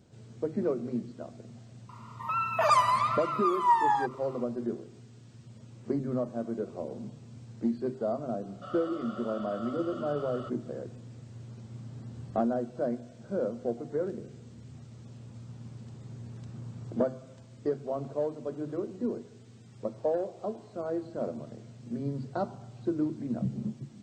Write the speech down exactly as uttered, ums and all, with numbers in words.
But you know it means nothing. But do it if you're called upon to do it. We do not have it at home. We sit down and I thoroughly enjoy my meal that my wife prepared. And I thank her for preparing it. But if one calls upon you to do it, do it. But all outside ceremony means absolutely nothing.